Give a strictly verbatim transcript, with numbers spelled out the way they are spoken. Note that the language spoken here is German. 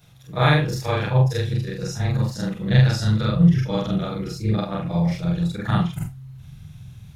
Weil ist heute hauptsächlich durch das Einkaufszentrum Neckarcenter und die Sportanlage des Eberhard-Bauer-Stadions bekannt.